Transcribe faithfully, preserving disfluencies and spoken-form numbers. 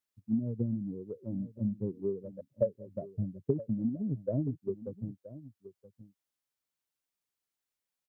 more than in your in, in the way like a part of that conversation. And many times with I think times with I think